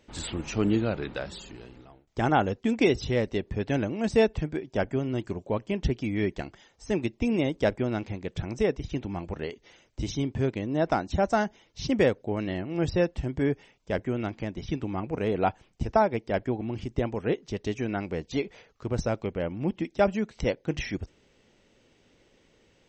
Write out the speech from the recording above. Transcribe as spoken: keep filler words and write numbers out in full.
Janale Dunke Chia de Pedon Muse Tumbu Gabion Gurquakin Cheki Yugang, Sim Dingne Gabion can get Changze de Hindu Mangure. Tishin Perkin Netan Chazan, Shimbe Gone, Muse Tumbu Gabion can the Hindu Mangure la, Tetaga Gabio Munchi Dembore, Jeju Nangbe Jig, Kubasa Gobe, Mutu Gabjuk Tech, good shoot.